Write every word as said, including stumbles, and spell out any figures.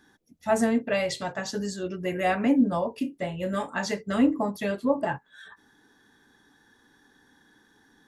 fazer um empréstimo, a taxa de juros dele é a menor que tem. Eu não, a gente não encontra em outro lugar.